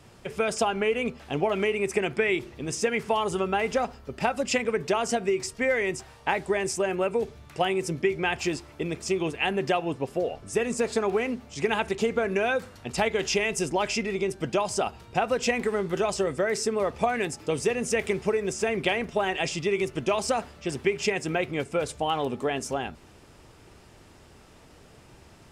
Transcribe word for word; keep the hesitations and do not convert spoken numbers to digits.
First time meeting, and what a meeting it's going to be in the semi-finals of a major. But Pavlyuchenkova does have the experience at Grand Slam level, playing in some big matches in the singles and the doubles before. Zidansek's going to win. She's going to have to keep her nerve and take her chances like she did against Badosa. Pavlyuchenkova and Badosa are very similar opponents, so if Zidansek can put in the same game plan as she did against Badosa, she has a big chance of making her first final of a Grand Slam.